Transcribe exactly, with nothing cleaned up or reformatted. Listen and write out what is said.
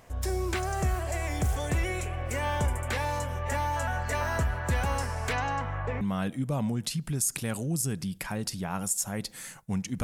Mal über Multiple Sklerose, die kalte Jahreszeit und über